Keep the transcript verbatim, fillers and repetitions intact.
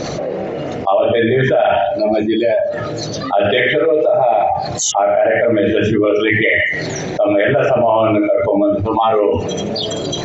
ಅವತ್ತಿನ ದಿವಸ ನಮ್ಮ ಜಿಲ್ಲೆಯ ಅಧ್ಯಕ್ಷರು ಸಹ ಆ ಕಾರ್ಯಕ್ರಮ ಯಶಸ್ವಿಗೊಳಿಸಲಿಕ್ಕೆ ತಮ್ಮ ಎಲ್ಲ ಸಮೂಹವನ್ನು ಕರ್ಕೊಂಡ್ಬಂದು ಸುಮಾರು